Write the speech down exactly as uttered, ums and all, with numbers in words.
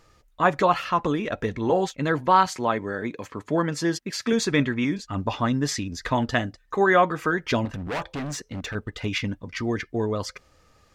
I've got happily a bit lost in their vast library of performances, exclusive interviews, and behind-the-scenes content. Choreographer Jonathan Watkins' interpretation of George Orwell's